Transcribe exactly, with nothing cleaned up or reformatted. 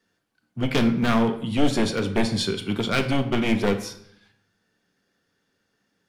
we can now use this as businesses, because I do believe that